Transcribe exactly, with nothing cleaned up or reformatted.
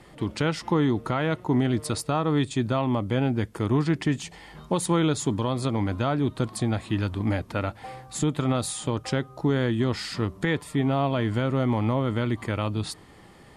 U Češkoj u kajaku Milica Starović i Dalma Benedek Ružičić osvojile su bronzanu medalju u trci na hiljadu metara. Sutra nas očekuje još pet finala i verujemo nove velike radosti.